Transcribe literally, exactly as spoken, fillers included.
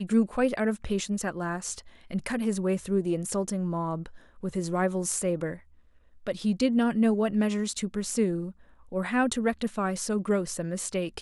He grew quite out of patience at last, and cut his way through the insulting mob with his rival's saber. But he did not know what measures to pursue, or how to rectify so gross a mistake.